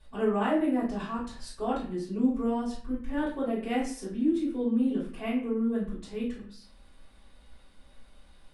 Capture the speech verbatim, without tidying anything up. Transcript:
On arriving at the hut, Scott and his lubras prepared for their guests a beautiful meal of kangaroo and potatoes.